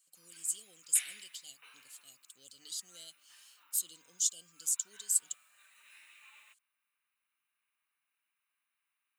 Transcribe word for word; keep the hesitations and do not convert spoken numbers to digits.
Alkoholisierung des Angeklagten gefragt wurde, nicht nur zu den Umständen des Todes und